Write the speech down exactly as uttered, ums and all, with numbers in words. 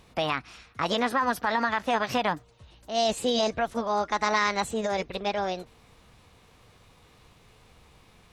Espera, allí nos vamos, Paloma García Ovejero. Eh, sí, el prófugo catalán ha sido el primero en